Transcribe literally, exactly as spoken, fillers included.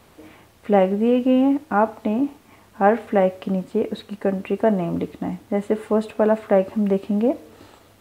Flag दिए गए हैं, आपने हर फ्लैग के नीचे उसकी कंट्री का नेम लिखना है। जैसे फर्स्ट वाला फ्लैग हम देखेंगे